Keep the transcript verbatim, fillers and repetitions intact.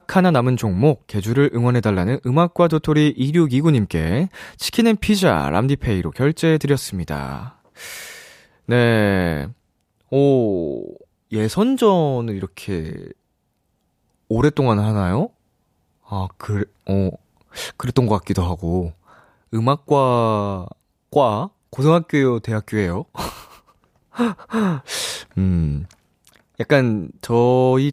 하나 남은 종목 개주를 응원해달라는 음악과 도토리 이육이구님께 치킨 앤 피자 람디페이로 결제해드렸습니다. 네, 오, 예선전을 이렇게 오랫동안 하나요? 아, 그, 어, 그랬던 것 같기도 하고. 음악과, 과, 고등학교요, 대학교예요? 음, 약간 저희